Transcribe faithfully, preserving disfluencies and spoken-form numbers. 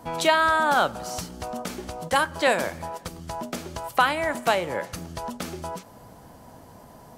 jobs, doctor, firefighter.